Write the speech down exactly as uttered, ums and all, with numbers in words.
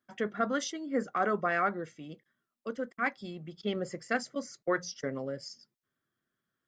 After publishing his autobiography, Ototake became a successful sports journalist.